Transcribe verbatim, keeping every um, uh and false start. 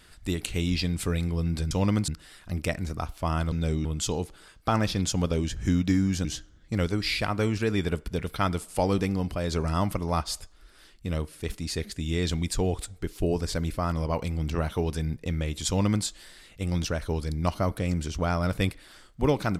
the occasion for England and tournaments and, and getting to that final no and sort of banishing some of those hoodoos and, you know, those shadows really that have that have kind of followed England players around for the last, you know, fifty, sixty years. And we talked before the semi-final about England's record in, in major tournaments, England's record in knockout games as well. And I think we're all kind of